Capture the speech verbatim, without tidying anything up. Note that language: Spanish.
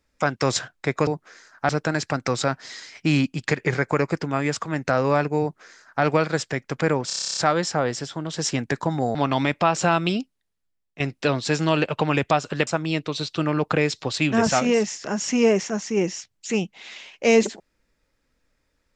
Espantosa, qué cosa asa tan espantosa. Y, y cre- y recuerdo que tú me habías comentado algo, algo al respecto, pero sabes, a veces uno se siente como, como no me pasa a mí, entonces no le, como le pasa, le pasa a mí, entonces tú no lo crees posible, Así ¿sabes? es, así es, así es. Sí, es